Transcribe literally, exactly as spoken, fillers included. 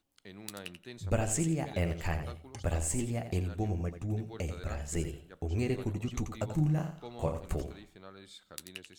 Brasilia en Kanye. Brasilia en bomo maduong e Brazil. Ong'ere kod jotuk adhula kod thum.